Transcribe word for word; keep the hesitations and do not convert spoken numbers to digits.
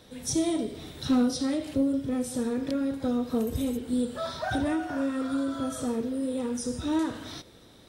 เช่นเขาใช้ปูนประสานรอยต่อของแผ่นอิฐพนักงานยืนประสานมืออย่างสุภาพ